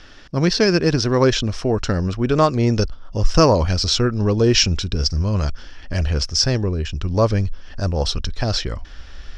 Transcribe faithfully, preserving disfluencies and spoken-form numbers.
When we say that it is a relation of four terms, we do not mean that Othello has a certain relation to Desdemona, and has the same relation to Loving and also to Cassio.